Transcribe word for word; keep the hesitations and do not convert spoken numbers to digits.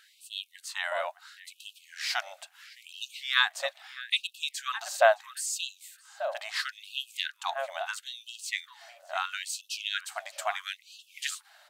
material to people who shouldn't. He, he acted, and he to understand himself that he shouldn't eat that document. There's one meeting, uh, Louis in July twenty twenty, when he just